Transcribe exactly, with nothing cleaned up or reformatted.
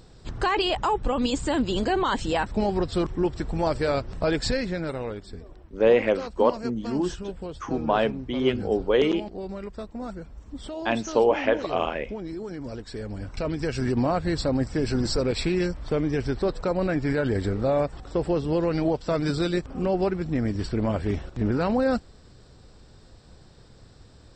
care au promis să învingă mafia. Cum au vrut să lupte cu mafia Alexei, general Alexei? They have gotten used to my being away, and so have I. Se amintește de mafie, se amintește de sărășie, se amintește tot cam înainte de alegeri, dar cât au fost voroni opt ani de zile, nu au vorbit nimeni despre mafie. Dar